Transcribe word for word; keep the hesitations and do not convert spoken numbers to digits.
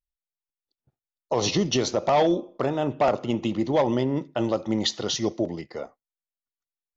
Els jutges de pau prenen part individualment en l'administració pública.